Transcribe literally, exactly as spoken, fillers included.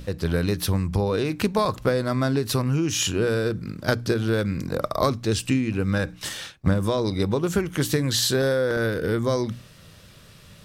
etter litt sånn på, ikke bakbeina, men litt sånn hus uh, etter um, alt det styret med, med valget, både fylkestingsvalg uh,